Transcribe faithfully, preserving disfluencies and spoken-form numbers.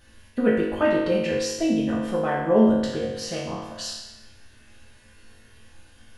It would be quite a dangerous thing, you know, for my Roland to be in the same office.